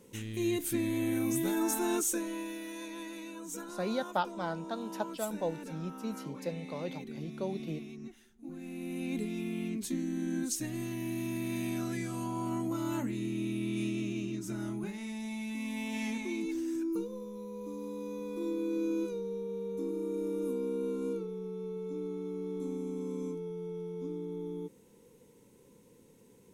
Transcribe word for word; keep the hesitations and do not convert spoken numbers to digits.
It feels the same. 使一百萬登七張報紙支持政改同起高鐵。Waiting to sail your worries away.